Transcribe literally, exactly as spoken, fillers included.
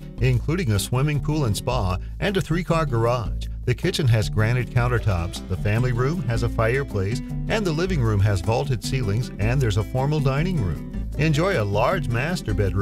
Including a swimming pool and spa and a three-car garage, the kitchen has granite countertops, the family room has a fireplace, and the living room has vaulted ceilings, and there's a formal dining room. Enjoy a large master bedroom